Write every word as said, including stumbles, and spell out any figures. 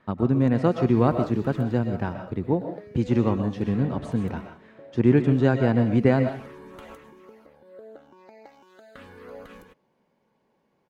아, 모든 면에서 주류와 비주류가 존재합니다. 그리고 비주류가 없는 주류는 없습니다. 주류를 존재하게 하는 위대한